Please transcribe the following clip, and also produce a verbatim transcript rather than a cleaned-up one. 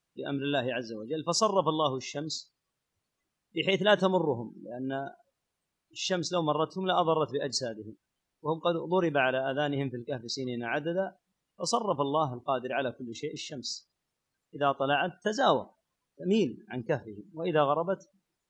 بأمر الله عز وجل، فصرف الله الشمس بحيث لا تمرهم، لأن الشمس لو مرتهم لأضرت بأجسادهم، وهم قد ضرب على آذانهم في الكهف سنين عددا، فصرف الله القادر على كل شيء الشمس إذا طلعت تزاور تميل عن كهفهم، وإذا غربت